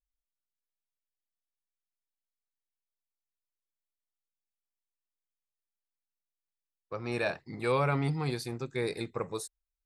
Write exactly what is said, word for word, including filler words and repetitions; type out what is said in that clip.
Pues mira, yo ahora mismo yo siento que el propósito